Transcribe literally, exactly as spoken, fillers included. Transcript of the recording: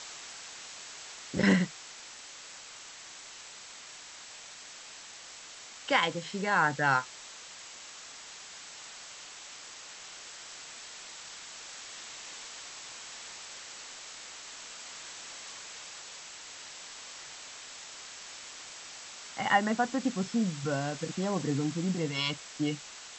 Che che figata! Eh, hai mai fatto tipo sub? Perché io avevo preso un po' di brevetti.